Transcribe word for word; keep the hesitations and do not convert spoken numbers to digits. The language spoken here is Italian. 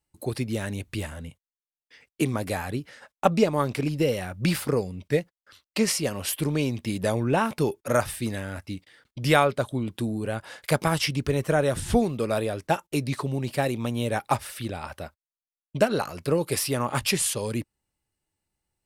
quotidiani e piani. E magari abbiamo anche l'idea bifronte che siano strumenti da un lato raffinati, di alta cultura, capaci di penetrare a fondo la realtà e di comunicare in maniera affilata, dall'altro che siano accessori